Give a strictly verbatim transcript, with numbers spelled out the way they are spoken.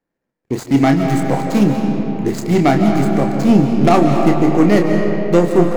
Le Slimani du Sporting, le Slimani du Sporting, là où il s'est fait connaître dans son